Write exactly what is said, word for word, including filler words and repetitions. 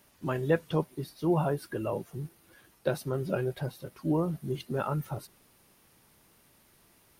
Mein Laptop ist so heiß gelaufen, dass man seine Tastatur nicht mehr anfassen.